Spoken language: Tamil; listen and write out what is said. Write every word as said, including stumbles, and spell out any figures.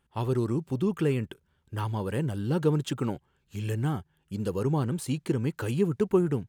அவர் ஒரு புது கிளையண்ட், நாம அவர நல்லா கவனிச்சுக்கணும், இல்லன்னா இந்த வருமானம் சீக்கிரமே கைய விட்டு போயிடும்.